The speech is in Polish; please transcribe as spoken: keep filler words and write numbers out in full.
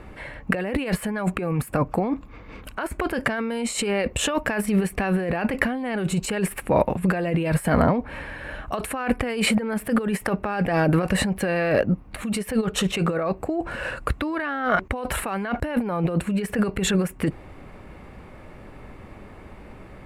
Galerii Arsenał w Białymstoku, a spotykamy się przy okazji wystawy Radykalne Rodzicielstwo w Galerii Arsenał, otwartej siedemnastego listopada dwa tysiące dwudziestego trzeciego roku, która potrwa na pewno do dwudziestego pierwszego stycznia.